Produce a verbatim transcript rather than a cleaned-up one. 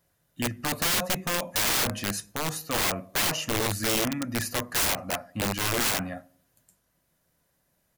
Il prototipo è oggi esposto al Porsche Museum di Stoccarda, in Germania.